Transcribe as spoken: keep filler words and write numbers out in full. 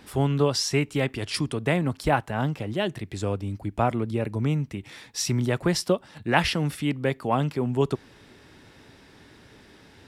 fondo, se ti è piaciuto, dai un'occhiata anche agli altri episodi in cui parlo di argomenti simili a questo, lascia un feedback o anche un voto